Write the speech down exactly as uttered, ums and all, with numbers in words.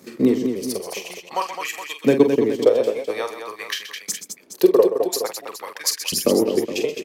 mniejszych miejscowości. Możliwość wolnego przemieszczania się dojazdu do większych miejsc. W tym roku z takiej dopłaty skorzystało sześćdziesiąt